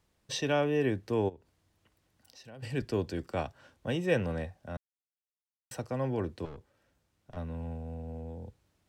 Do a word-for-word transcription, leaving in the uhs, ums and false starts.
調べると調べるとというか、まあ、以前のねあの遡るとあの